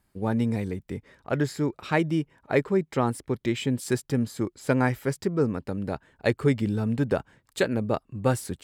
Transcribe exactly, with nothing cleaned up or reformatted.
ꯋꯥꯅꯤꯡꯉꯥꯏ ꯂꯩꯇꯦ ꯑꯗꯨꯁꯨ ꯍꯥꯏꯗꯤ ꯑꯩꯈꯣꯏ ꯇ꯭ꯔꯥꯟꯁꯄꯣꯔꯇꯦꯁꯟ ꯁꯤꯁꯇꯦꯝꯁꯨ ꯁꯉꯥꯏ ꯐꯦꯁꯇꯤꯚꯦꯜ ꯃꯇꯝꯗ ꯑꯩꯈꯣꯏꯒꯤ ꯂꯝꯗꯨꯗ ꯆꯠꯅꯕ ꯕꯁꯁꯨ